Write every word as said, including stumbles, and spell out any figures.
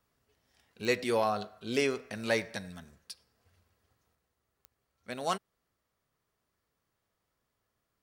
Let you all live enlightenment. When one